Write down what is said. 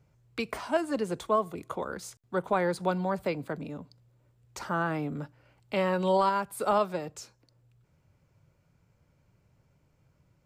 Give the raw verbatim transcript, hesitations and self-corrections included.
Because it is a twelve-week course, requires one more thing from you: time, and lots of it.